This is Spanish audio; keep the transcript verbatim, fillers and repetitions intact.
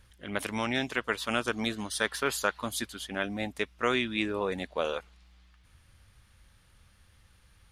El matrimonio entre personas del mismo sexo está constitucionalmente prohibido en Ecuador.